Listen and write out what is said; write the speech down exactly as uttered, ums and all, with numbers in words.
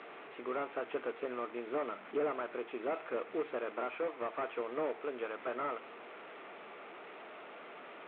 Siguranța cetățenilor din zonă. El a mai precizat că U S R Brașov va face o nouă plângere penală.